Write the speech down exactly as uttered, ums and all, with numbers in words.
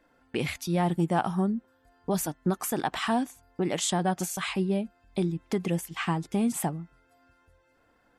باختيار غذائهم وسط نقص الأبحاث والإرشادات الصحية اللي بتدرس الحالتين سوا.